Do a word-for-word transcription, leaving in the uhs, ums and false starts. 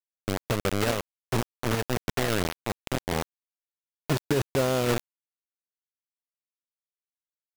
somebody else. Is this, uh,